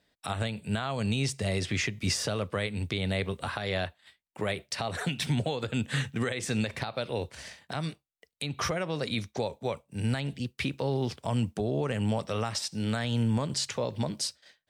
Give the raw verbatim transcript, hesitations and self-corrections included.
I think now in these days, we should be celebrating being able to hire great talent more than raising the capital. Um, incredible that you've got, what, ninety people on board in what, the last nine months, twelve months?